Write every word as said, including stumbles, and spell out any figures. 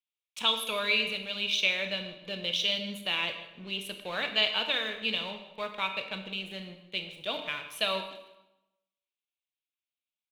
tell stories and really share the the missions that we support that other, you know, for-profit companies and things don't have. So